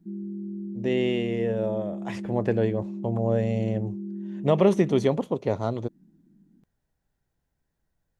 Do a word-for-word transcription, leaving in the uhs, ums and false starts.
de, ah, ay, ¿cómo te lo digo? Como de, no prostitución, pues porque, ajá, no te-